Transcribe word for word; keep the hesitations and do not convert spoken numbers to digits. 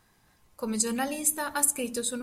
Come giornalista ha scritto su